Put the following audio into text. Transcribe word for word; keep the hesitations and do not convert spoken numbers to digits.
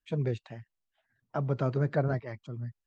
Option best है. अब बताओ तुम्हें करना क्या एक्चुअल में.